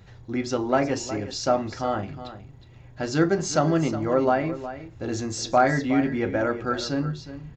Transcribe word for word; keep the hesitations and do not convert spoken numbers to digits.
leaves a legacy of some kind. Has there been someone in your life that has inspired you to be a better person,